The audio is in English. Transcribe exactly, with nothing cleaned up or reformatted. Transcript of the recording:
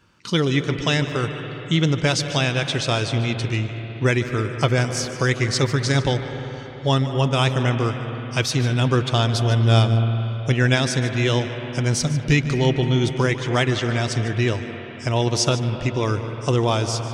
Clearly, you can plan for even the best planned exercise. You need to be ready for events breaking. So, for example, one one that I can remember, I've seen a number of times when um, when you're announcing a deal and then some big global news breaks right as you're announcing your deal. And all of a sudden, people are otherwise